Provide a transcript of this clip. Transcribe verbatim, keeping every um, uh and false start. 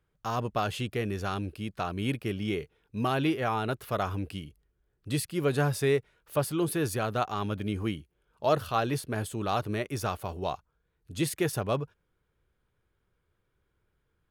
آبپاشی کے نظام کی تعمیر کے لیے مالی اعانت فراہم کی، جس کی وجہ سے فصلوں سے زیادہ آمدنی ہوئی اور خالص محصولات میں اضافہ ہوا، جس کے سبب